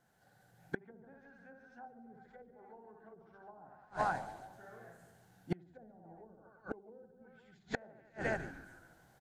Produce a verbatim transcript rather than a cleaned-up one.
Because this is, this is how you escape a roller coaster life. Right. You stay on the Word. The Word keeps you steady. steady.